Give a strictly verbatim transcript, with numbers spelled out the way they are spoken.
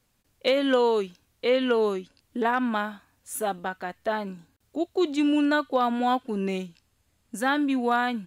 Eloi, Eloi, lama sabakatani. Kukudimuna kwa mwa kune. Zambi wanyi,